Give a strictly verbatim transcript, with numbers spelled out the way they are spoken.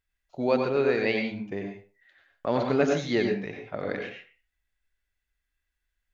cuatro de veinte. Vamos con la siguiente. A ver.